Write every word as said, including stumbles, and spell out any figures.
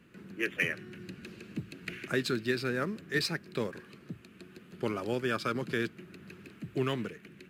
Yes, I am. Ha dicho Yes, I am. Es actor. Por la voz ya sabemos que es un hombre.